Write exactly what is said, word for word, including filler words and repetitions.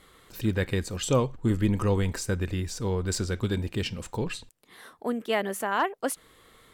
three decades or so, we've been growing steadily. So this is a good indication, of course. उनके अनुसार उस